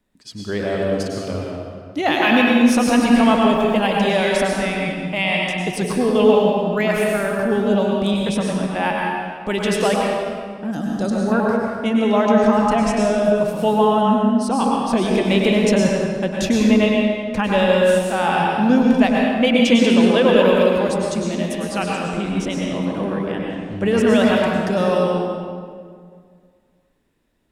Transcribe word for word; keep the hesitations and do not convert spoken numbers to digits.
Some great avenues to go down. Yeah, I mean, sometimes you come up with an idea or something, and it's a cool little riff or a cool little beat or something like that, but it just like, I don't know, doesn't work in the larger context of a full-on song. So you can make it into a two-minute kind of uh, loop that maybe changes a little bit over the course of two minutes, where it's not just repeating the same thing over and over again. But it doesn't really have to go